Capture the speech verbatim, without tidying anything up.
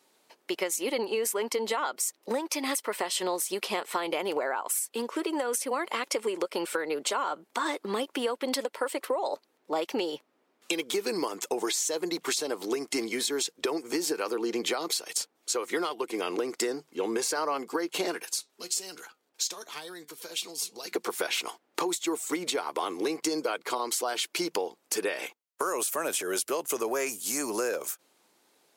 Because you didn't use LinkedIn Jobs. LinkedIn has professionals you can't find anywhere else, including those who aren't actively looking for a new job, but might be open to the perfect role, like me. In a given month, over seventy percent of LinkedIn users don't visit other leading job sites. So if you're not looking on LinkedIn, you'll miss out on great candidates, like Sandra. Start hiring professionals like a professional. Post your free job on linkedin.com slash people today. Burrow's furniture is built for the way you live.